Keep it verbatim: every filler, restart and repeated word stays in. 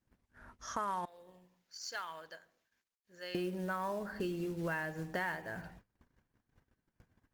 好笑的 They know he was dead.